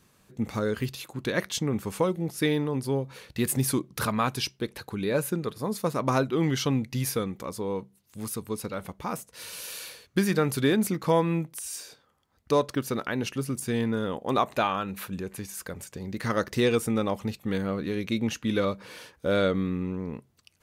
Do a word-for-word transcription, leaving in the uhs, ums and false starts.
Ein paar richtig gute Action- und Verfolgungsszenen und so, die jetzt nicht so dramatisch spektakulär sind oder sonst was, aber halt irgendwie schon decent, also wo es halt einfach passt. Bis sie dann zu der Insel kommt, dort gibt es dann eine Schlüsselszene und ab da an verliert sich das ganze Ding. Die Charaktere sind dann auch nicht mehr ihre Gegenspieler, ähm,